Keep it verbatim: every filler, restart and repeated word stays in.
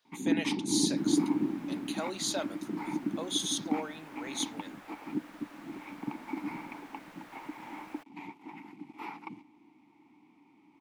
finished sixth, and Kelly seventh with post-scoring race win.